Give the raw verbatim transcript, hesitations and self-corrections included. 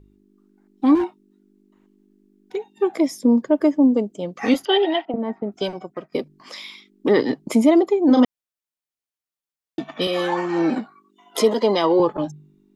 Mm, sí, creo que es un, creo que es un buen tiempo. Yo estoy en el gimnasio un tiempo porque, eh, sinceramente, no me, eh, siento que me aburro.